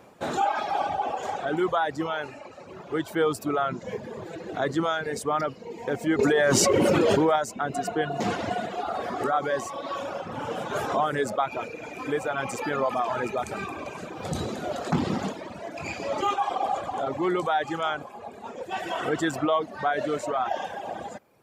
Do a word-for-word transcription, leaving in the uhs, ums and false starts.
Aluba Ajiman, which fails to land. Ajiman is one of the few players who has anti-spin rubbers on his backhand. Plays an anti-spin rubber on his backhand. A good look by Ajiman, which is blocked by Joshua.